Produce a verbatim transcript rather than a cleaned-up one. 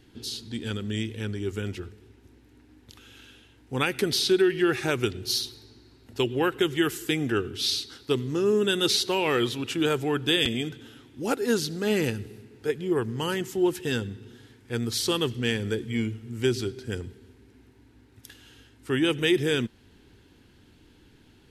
It's the enemy and the avenger. When I consider your heavens, the work of your fingers, the moon and the stars which you have ordained, what is man that you are mindful of him, and the Son of Man that you visit him? For you have made him